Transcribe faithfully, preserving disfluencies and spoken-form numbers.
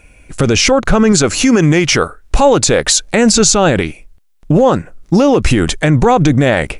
for the shortcomings of human nature, politics, and society. one. Lilliput and Brobdingnag.